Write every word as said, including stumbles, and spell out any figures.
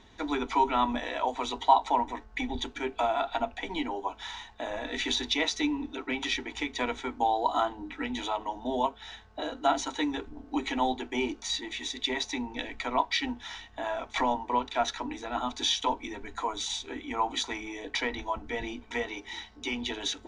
Simply, the programme uh, offers a platform for people to put uh, an opinion over. Uh, if you're suggesting that Rangers should be kicked out of football and Rangers are no more, uh, that's a thing that we can all debate. If you're suggesting uh, corruption uh, from broadcast companies, then I have to stop you there, because uh, you're obviously uh, treading on very, very dangerous